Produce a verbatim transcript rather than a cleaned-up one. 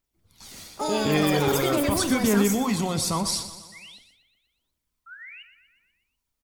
Et, euh, parce que bien les mots, ils ont un sens.